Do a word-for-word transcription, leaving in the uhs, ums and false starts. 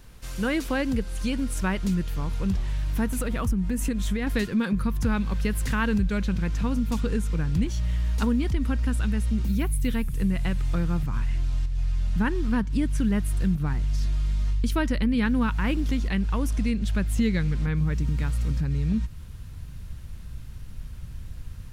Neue Folgen gibt's jeden zweiten Mittwoch und falls es euch auch so ein bisschen schwerfällt, immer im Kopf zu haben, ob jetzt gerade eine Deutschland dreitausend Woche ist oder nicht, abonniert den Podcast am besten jetzt direkt in der App eurer Wahl. Wann wart ihr zuletzt im Wald? Ich wollte Ende Januar eigentlich einen ausgedehnten Spaziergang mit meinem heutigen Gast unternehmen.